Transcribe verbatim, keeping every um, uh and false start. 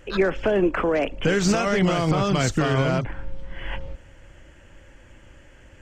your phone correct. There's Sorry, nothing wrong with my phone. Up.